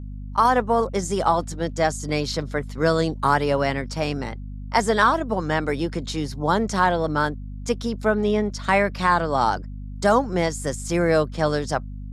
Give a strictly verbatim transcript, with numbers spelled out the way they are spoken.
Audible is the ultimate destination for thrilling audio entertainment. As an Audible member, you could choose one title a month to keep from the entire catalog. Don't miss The Serial Killers of